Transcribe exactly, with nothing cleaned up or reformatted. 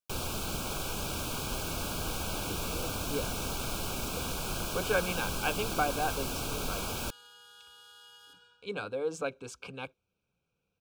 Yeah. Which, I mean, I, I think by that they just mean, like, you know, there is, like, this connect,